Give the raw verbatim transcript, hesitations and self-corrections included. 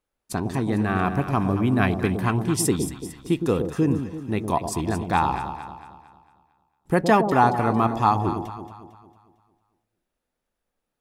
สังคายนาพระธรรมวินัยเป็นครั้งที่สี่ที่เกิดขึ้นในเกาะศรีลังกาพระเจ้าปรากรมพาหุ